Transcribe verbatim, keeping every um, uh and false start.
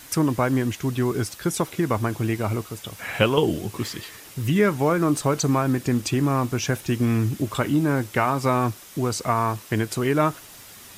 Und bei mir im Studio ist Christoph Kehlbach, mein Kollege. Hallo Christoph. Hallo, grüß dich. Wir wollen uns heute mal mit dem Thema beschäftigen: Ukraine, Gaza, U S A, Venezuela.